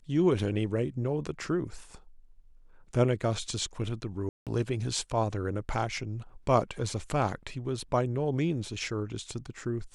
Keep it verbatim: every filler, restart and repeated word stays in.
You at any rate know the truth." Then Augustus quitted the room, leaving his father in a passion, but as a fact he was by no means assured as to the truth.